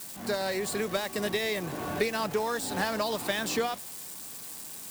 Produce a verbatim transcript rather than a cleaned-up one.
I used to do back in the day, and being outdoors and having all the fans show up.